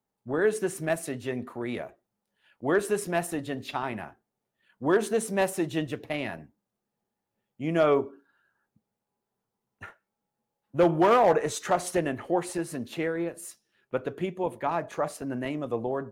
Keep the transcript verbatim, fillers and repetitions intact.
Where's this message in Korea? Where's this message in China? Where's this message in Japan? You know, the world is trusting in horses and chariots, but the people of God trust in the name of the Lord